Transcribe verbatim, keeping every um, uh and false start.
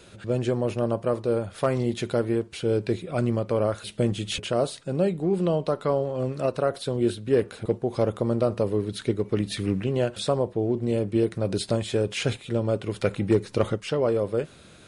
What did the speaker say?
będzie można naprawdę fajnie i ciekawie przy tych animatorach spędzić czas. No i główną taką atrakcją jest bieg Puchar Komendanta Wojewódzkiego Policji w Lublinie. W samo południe bieg na dystansie trzech kilometrów, taki bieg trochę przełajowy.